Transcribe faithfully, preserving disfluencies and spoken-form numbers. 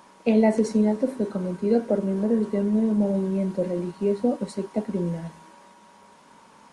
El asesinato fue cometido por miembros de un nuevo movimiento religioso o secta criminal.